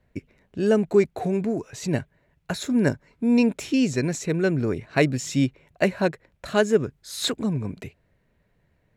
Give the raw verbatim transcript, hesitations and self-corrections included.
ꯂꯝꯀꯣꯏ ꯈꯣꯡꯕꯨ ꯑꯁꯤꯅ ꯑꯁꯨꯝꯅ ꯅꯤꯡꯊꯤꯖꯅ ꯁꯦꯝꯂꯝꯂꯣꯏ ꯍꯥꯏꯕꯁꯤ ꯑꯩꯍꯥꯛ ꯊꯥꯖꯕ ꯁꯨꯛꯉꯝ-ꯉꯝꯗꯦ !